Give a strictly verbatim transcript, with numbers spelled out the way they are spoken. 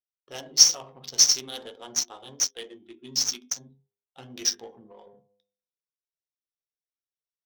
Dann ist auch noch das Thema der Transparenz bei den Begünstigten angesprochen worden.